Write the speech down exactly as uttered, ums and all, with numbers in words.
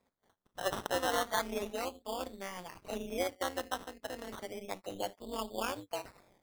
No lo cambié yo por nada. El director de paso que me diría que ya tú no aguantas